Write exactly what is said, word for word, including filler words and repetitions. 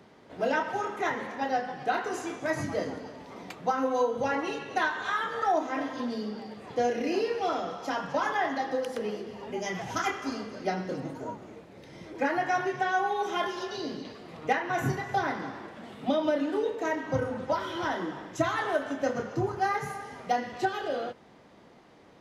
melaporkan kepada Datuk Seri Presiden bahawa wanita UMNO hari ini terima cabaran Datuk Seri dengan hati yang terbuka. Kerana kami tahu hari ini dan masa depan memerlukan perubahan cara kita bertugas dan cara